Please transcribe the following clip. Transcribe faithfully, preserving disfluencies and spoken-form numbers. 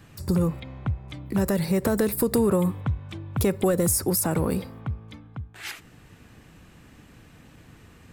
Blue, la tarjeta del futuro que puedes usar hoy.